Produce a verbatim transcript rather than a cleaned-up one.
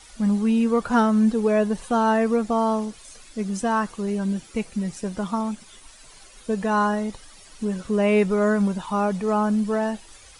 when we were come to where the thigh revolves exactly on the thickness of the haunch, the guide, with labor and with hard-drawn breath,